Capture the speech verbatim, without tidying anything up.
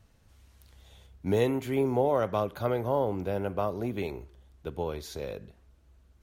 Men dream more about coming home than about leaving, the boy said.